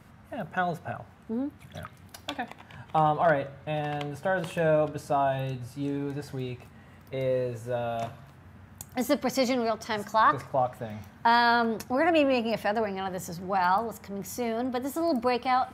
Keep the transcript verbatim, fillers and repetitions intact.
Yeah, pal's pal. Mm-hmm. Yeah. Okay. Um, all right, and the star of the show, besides you this week, is... Uh, it's the Precision Real-Time Clock. This clock thing. Um, we're going to be making a Featherwing out of this as well. It's coming soon, but this is a little breakout